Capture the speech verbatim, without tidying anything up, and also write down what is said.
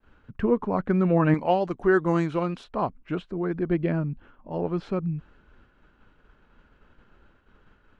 Two o'clock in the morning, all the queer goings-on stopped, just the way they began, all of a sudden.